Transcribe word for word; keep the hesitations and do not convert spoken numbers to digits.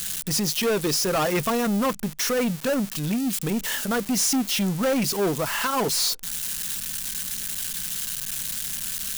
Missus Jervis, said I, if I am not betrayed, don't leave me, and I beseech you raise all the house.